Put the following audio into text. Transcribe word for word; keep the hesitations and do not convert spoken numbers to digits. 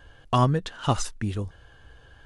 Armoured Husk Beetle.